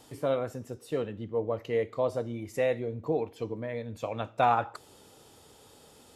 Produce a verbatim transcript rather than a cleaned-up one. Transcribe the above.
Questa è la sensazione, tipo qualche cosa di serio in corso, come, non so, un attacco.